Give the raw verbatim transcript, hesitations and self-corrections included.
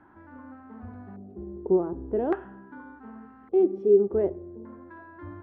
quattro e cinque.